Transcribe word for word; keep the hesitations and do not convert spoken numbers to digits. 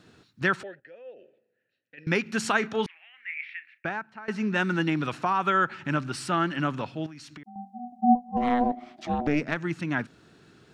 Therefore, go and make disciples of all nations, baptizing them in the name of the Father and of the Son and of the Holy Spirit, and to obey everything I've